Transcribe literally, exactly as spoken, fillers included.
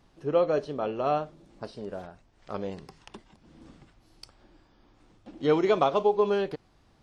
들어가지 말라 하시니라. 아멘. 예, 우리가 마가복음을